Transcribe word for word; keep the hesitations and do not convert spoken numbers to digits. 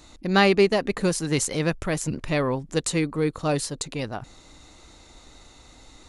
It may be that because of this ever-present peril, the two grew closer together.